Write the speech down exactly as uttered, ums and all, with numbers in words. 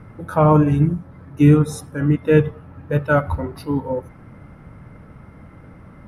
Cowling gills permitted better control of